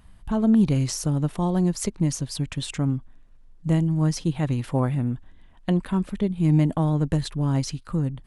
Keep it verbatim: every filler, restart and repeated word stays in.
Palamedes saw the falling of sickness of Sir Tristram. Then was he heavy for him, and comforted him in all the best wise he could.